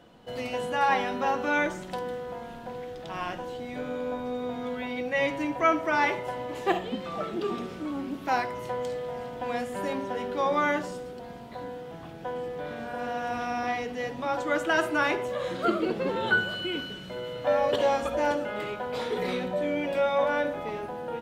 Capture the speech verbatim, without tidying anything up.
Please I am averse at urinating from fright. In fact, when simply coerced, I did much worse last night. How does that make you feel to know I'm filled?